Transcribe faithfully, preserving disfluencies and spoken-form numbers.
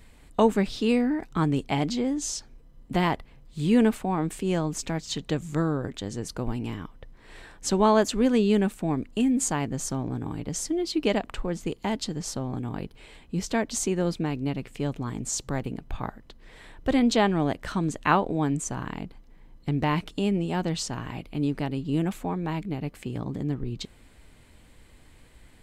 Over here on the edges, that uniform field starts to diverge as it's going out. So while it's really uniform inside the solenoid, as soon as you get up towards the edge of the solenoid, you start to see those magnetic field lines spreading apart. But in general, it comes out one side and back in the other side, and you've got a uniform magnetic field in the region.